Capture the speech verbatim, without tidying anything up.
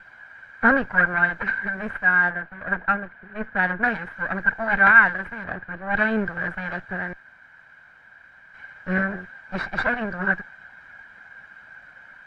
amikor majd visszaáll az, amikor visszaáll az nagyon szó, amikor újra áll az élet, vagy újra indul az életben. És, és elindulhat